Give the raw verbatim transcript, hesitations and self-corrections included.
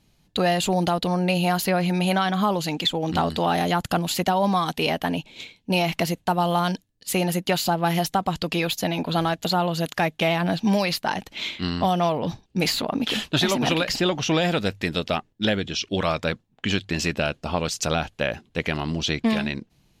ja suuntautunut niihin asioihin, mihin aina halusinkin suuntautua mm. ja jatkanut sitä omaa tietäni, niin ehkä sitten tavallaan siinä sitten jossain vaiheessa tapahtuikin just se, niin kuin sanoit tuossa alussa, että kaikkea ei aina muista, että mm. on ollut Miss Suomikin. No silloin kun, sulle, silloin kun sulle ehdotettiin tota levytysuraa tai kysyttiin sitä, että haluaisit sä lähteä tekemään musiikkia, mm. niin